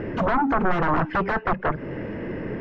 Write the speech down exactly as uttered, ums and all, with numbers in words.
Vam tornar a Àfrica per portar